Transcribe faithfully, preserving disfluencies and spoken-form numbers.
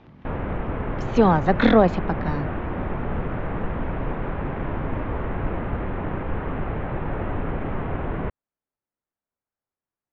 Все, закройся пока.